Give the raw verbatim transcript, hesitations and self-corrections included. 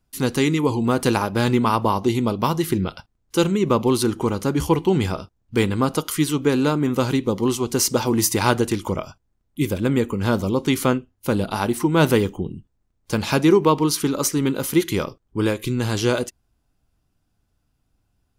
اثنتين وهما تلعبان مع بعضهما البعض في الماء. ترمي بابلز الكرة بخرطومها بينما تقفز بيلا من ظهر بابلز وتسبح لاستعادة الكرة. إذا لم يكن هذا لطيفا فلا أعرف ماذا يكون. تنحدر بابلز في الأصل من أفريقيا ولكنها جاءت